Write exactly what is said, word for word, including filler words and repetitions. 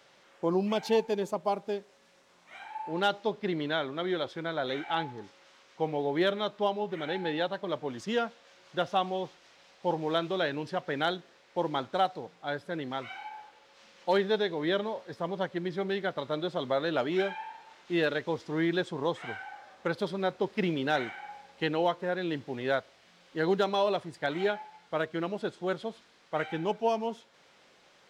con un machete en esa parte, un acto criminal, una violación a la ley Ángel. Como gobierno actuamos de manera inmediata con la policía, ya estamos formulando la denuncia penal por maltrato a este animal. Hoy desde el gobierno estamos aquí en Misión Médica tratando de salvarle la vida y de reconstruirle su rostro. Pero esto es un acto criminal que no va a quedar en la impunidad. Y hago un llamado a la Fiscalía para que unamos esfuerzos, para que no podamos